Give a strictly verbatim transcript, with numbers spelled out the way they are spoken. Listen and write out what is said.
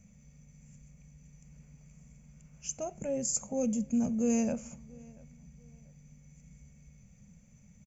что происходит на гэф